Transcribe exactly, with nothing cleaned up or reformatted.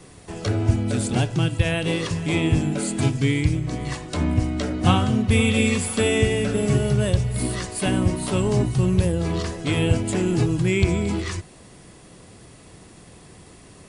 Just like my daddy used to be. On Beatty's cigarettes sound so familiar to me.